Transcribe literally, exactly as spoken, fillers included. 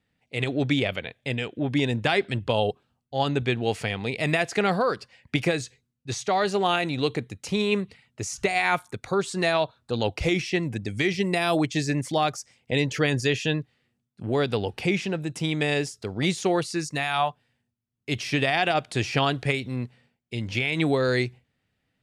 and it will be evident, and it will be an indictment, Bo, on the Bidwell family, and that's going to hurt because the stars align. You look at the team, the staff, the personnel, the location, the division now, which is in flux and in transition, where the location of the team is, the resources now. It should add up to Sean Payton in January